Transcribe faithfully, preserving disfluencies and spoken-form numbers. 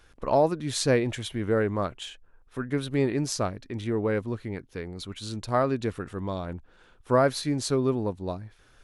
But all that you say interests me very much, for it gives me an insight into your way of looking at things, which is entirely different from mine, for I have seen so little of life.